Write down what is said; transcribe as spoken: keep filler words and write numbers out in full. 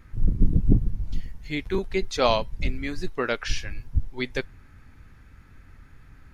He took a job in music production with the